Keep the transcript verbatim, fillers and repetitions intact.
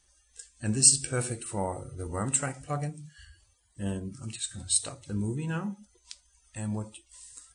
And this is perfect for the Wormtrack plugin. And I'm just going to stop the movie now. And what